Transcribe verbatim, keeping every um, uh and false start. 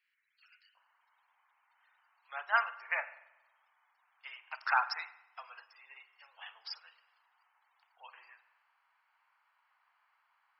maadaama degaan ay adkaatay ama la diiday in wax lagu sameeyo oo ay